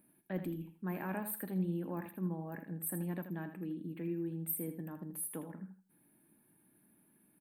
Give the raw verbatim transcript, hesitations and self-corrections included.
Ydy, mae aros gyda ni wrth y môr yn syniad ofnadwy i rywun sydd yn ofyn storm.